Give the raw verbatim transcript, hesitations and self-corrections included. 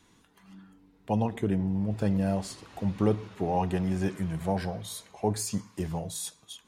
Pendant que les montagnards complotent pour organiser une vengeance, Roxy et Vance